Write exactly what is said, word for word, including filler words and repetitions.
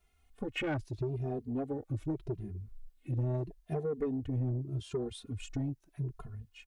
For chastity had never afflicted him. It had ever been to him a source of strength and courage.